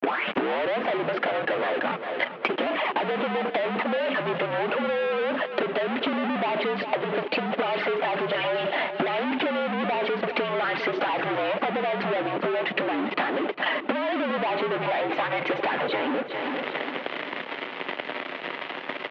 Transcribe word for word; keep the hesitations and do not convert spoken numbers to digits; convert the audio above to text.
Syllabus cover करवाएगा, ठीक है। अगर तुम लोग टेंथ में अभी प्रमोट हो रहे हो तो टेंथ के लिए भी बैचेस अभी फिफ्टीन मार्च से स्टार्ट हो जाएंगे, नाइन्थ के लिए भी बैचेस फिफ्टीन मार्च से स्टार्ट हो रहे हैं। Otherwise we are going to ninth standard, तुम्हारे जो भी बैचेस अभी नाइन्थ स्टैंडर्ड से स्टार्ट हो जाएंगे।